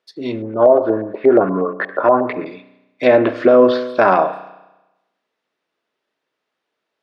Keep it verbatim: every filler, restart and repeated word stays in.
in northern Tillamook County and flows south.